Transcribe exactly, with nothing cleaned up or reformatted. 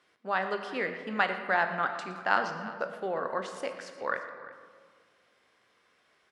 Why, look here, he might have grabbed not two thousand, but four or six for it.